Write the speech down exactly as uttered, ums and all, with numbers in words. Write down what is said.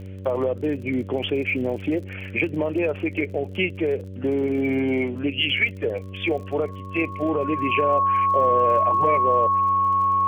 Par la baisse du conseil financier, j'ai demandé à ce qu'on quitte le, le dix-huit, si on pourra quitter pour aller déjà euh, avoir... Euh,